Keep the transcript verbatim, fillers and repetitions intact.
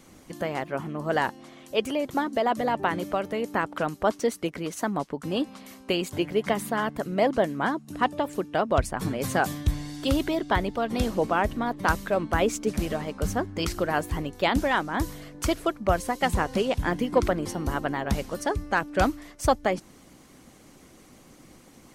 तयार रहनुहोला। एडिलेडमा बेला बेला पानी पर्दै तापक्रम पच्चीस डिग्रीसम्म पुग्ने, तेइस डिग्रीका साथ मेलबर्नमा फाट्टफुट्ट वर्षा हुनेछ। केही बेर पानी पर्ने होबार्टमा तापक्रम बाइस डिग्री रहेको छ। देशको राजधानी क्यानबरामा छिटफुट वर्षाका साथै आँधीको पनि सम्भावना रहेको छ। तापक्रम सत्ताइस